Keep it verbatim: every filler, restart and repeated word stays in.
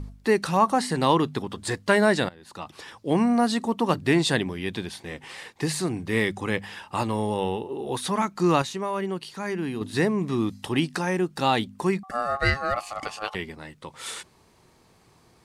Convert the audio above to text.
って乾かして治るってこと絶対ないじゃないですか。同じことが電車にも言えてですね。ですんでこれあのおそらく足回りの機械類を全部取り替えるか一個一個いけないと。